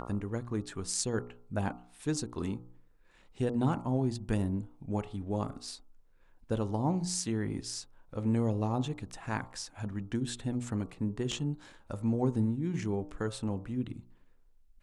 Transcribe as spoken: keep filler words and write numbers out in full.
than directly to assert that, physically, he had not always been what he was, that a long series of neurologic attacks had reduced him from a condition of more than usual personal beauty